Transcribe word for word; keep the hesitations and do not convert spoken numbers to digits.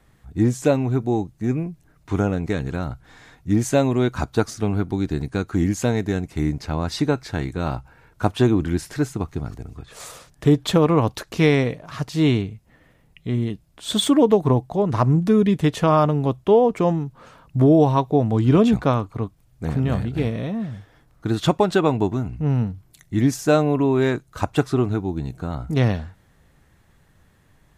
일상 회복은 불안한 게 아니라 일상으로의 갑작스러운 회복이 되니까 그 일상에 대한 개인차와 시각 차이가 갑자기 우리를 스트레스 받게 만드는 거죠. 대처를 어떻게 하지, 이 스스로도 그렇고 남들이 대처하는 것도 좀 모호하고 뭐 이러니까 그렇죠. 그렇군요. 네네네. 이게. 그래서 첫 번째 방법은 음. 일상으로의 갑작스러운 회복이니까 예.